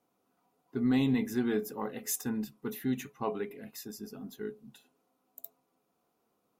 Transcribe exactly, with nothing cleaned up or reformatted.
The main exhibits are extant, but future public access is uncertain.